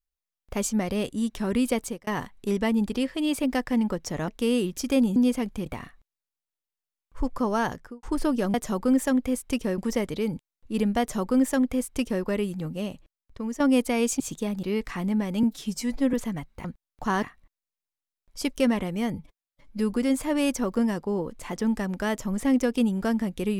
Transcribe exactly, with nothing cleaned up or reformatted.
다시 말해 이 결의 자체가 일반인들이 흔히 생각하는 것처럼 개에 일치된 심리 상태다. 후커와 그 후속 영화 적응성 테스트 연구자들은 이른바 적응성 테스트 결과를 인용해 동성애자의 심식이 아니를 가늠하는 기준으로 삼았다. 과학. 쉽게 말하면 누구든 사회에 적응하고 자존감과 정상적인 인간관계를